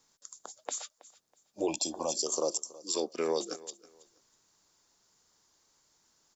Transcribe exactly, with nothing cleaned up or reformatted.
мультик братья кратт зов природы.